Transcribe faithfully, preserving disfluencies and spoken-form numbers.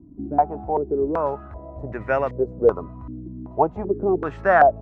back and forth in a row to develop this rhythm. Once you've accomplished that,